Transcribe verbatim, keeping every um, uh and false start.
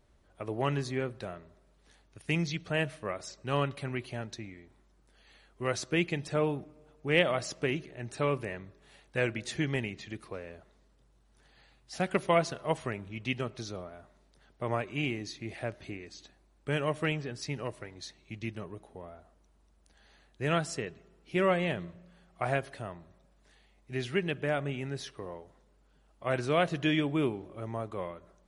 are the wonders you have done, the things you planned for us, no one can recount to you. Where I speak and tell, where I speak and tell of them, they would be too many to declare. Sacrifice and offering you did not desire, but my ears you have pierced. Burnt offerings and sin offerings you did not require. Then I said, here I am, I have come. It is written about me in the scroll. I desire to do your will, O my God.